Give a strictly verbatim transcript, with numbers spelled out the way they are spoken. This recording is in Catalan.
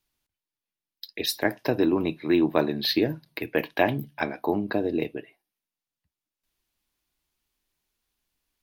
Es tracta de l'únic riu valencià que pertany a la conca de l'Ebre.